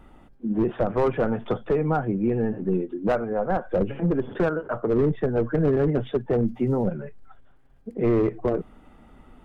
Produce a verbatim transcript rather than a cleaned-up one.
desarrollan estos temas y vienen de larga data. Yo ingresé a la provincia de Neuquén en el año setenta y nueve. Eh,